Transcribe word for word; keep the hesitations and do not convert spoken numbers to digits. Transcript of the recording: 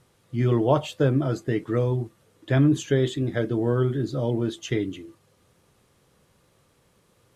You'll watch them as they grow, demonstrating how the world is always changing.